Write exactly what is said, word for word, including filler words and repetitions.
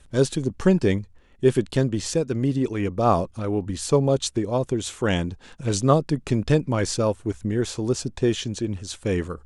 As to the printing, if it can be set immediately about, I will be so much the author's friend as not to content myself with mere solicitations in his favor.